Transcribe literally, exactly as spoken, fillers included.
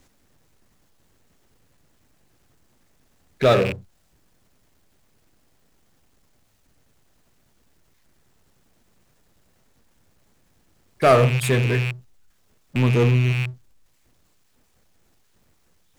Claro, claro, siempre, como todo el mundo.